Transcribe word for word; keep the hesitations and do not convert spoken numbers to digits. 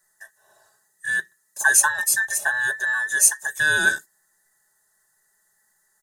E foi só motivo de família não disse porque